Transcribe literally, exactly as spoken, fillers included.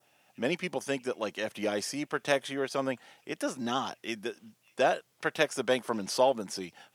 Many people think that like F D I C protects you or something. It does not. It, that protects the bank from insolvency,